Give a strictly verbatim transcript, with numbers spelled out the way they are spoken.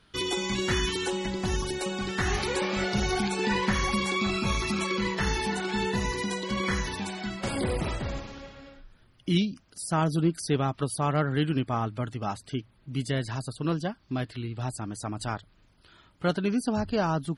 ई सार्वजनिक सेवा प्रसारण रेडियो नेपाल बर्दिवास ठीक विजय झा से सुनल जा मैथिली भाषा में समाचार। प्रतिनिधि सभा के आज